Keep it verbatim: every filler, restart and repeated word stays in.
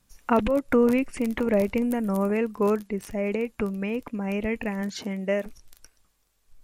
About two weeks into writing the novel, Gore decided to make Myra transgender.